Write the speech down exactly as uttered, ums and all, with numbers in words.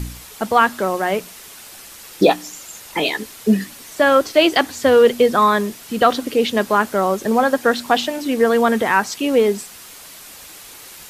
a black girl, right? Yes, I am. So today's episode is on the adultification of black girls, and one of the first questions we really wanted to ask you is,